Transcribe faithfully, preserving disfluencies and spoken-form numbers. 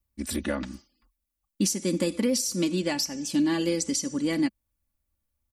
Y setenta y tres medidas adicionales de seguridad energética.